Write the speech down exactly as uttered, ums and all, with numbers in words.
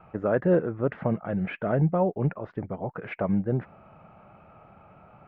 Die Seite wird von einem Steinbau und aus dem Barock stammenden